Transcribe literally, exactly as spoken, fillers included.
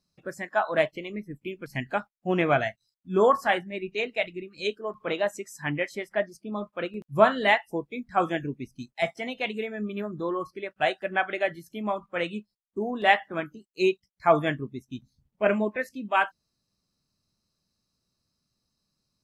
Percent का और H N A में फिफ्टीन परसेंट का होने वाला है। लोट साइज में रिटेल कैटेगरी में एक लोट पड़ेगा सिक्स हंड्रेड शेयर्स का, जिसकी अमाउंट पड़ेगी one lakh fourteen thousand rupees की। एच एन ए कैटेगरी में मिनिमम दो लोट्स के लिए अप्लाई करना पड़ेगा, जिसकी अमाउंट पड़ेगी to lakh twenty eight thousand rupees की। प्रमोटर्स की बात